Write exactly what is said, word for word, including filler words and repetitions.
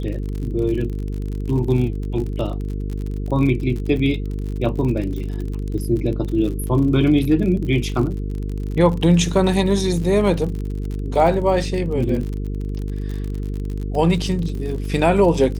işte böyle durgunlukta, komiklikte bir yapım bence yani. Kesinlikle katılıyorum. Son bölümü izledin mi? Dün çıkanı? Yok, dün çıkanı henüz izleyemedim. Galiba şey böyle on ikinci final olacak